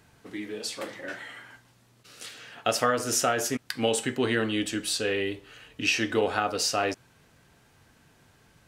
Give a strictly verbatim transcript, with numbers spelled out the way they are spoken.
would be this right here. As far as the sizing, most people here on YouTube say you should go have a size